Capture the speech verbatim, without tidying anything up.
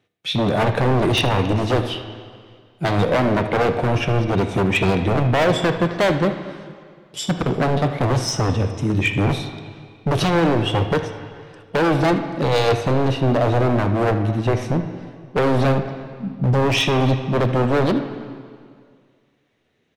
Şimdi Erkan'ın da işe gidecek. Yani on dakikada konuşmamız gerekiyor bir şeyler diyorum. Bazı sohbetler de bu sefer on dakika nasıl sığacak diye düşünüyoruz. Bu tam öyle bir sohbet. O yüzden e, senin de şimdi acelen var, bu yol gideceksin. O yüzden bu şeyi burada durduralım.